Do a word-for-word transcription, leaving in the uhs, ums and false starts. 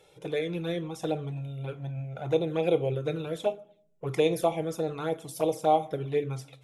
تلاقيني نايم مثلا من من اذان المغرب ولا اذان العشاء، وتلاقيني صاحي مثلا قاعد في الصاله الساعه واحدة بالليل مثلا.